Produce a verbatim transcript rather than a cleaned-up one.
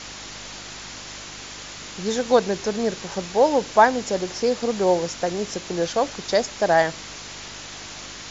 ежегодный турнир по футболу памяти алексея хрулева станица кулешовка часть вторая